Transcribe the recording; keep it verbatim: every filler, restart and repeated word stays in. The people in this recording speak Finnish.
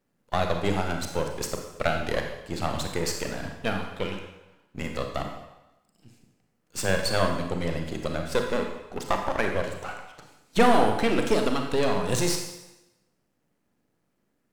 aika vihainen sporttista brändiä kisaamassa keskenään. Joo, kyllä. Niin tota, se, se on niinku mielenkiintoinen. Se kustaa pari vertailulta. Joo, kyllä, kieltämättä joo. Ja siis